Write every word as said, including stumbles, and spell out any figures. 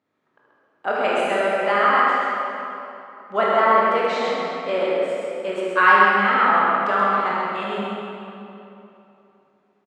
Okay, so that, what that addiction is, is I now don't have any